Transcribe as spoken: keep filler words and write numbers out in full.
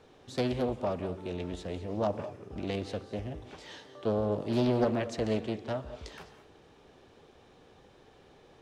सही है, वो पावर योग के लिए भी सही है, वो आप ले सकते हैं। तो ये योगा मैट से रिलेटेड था।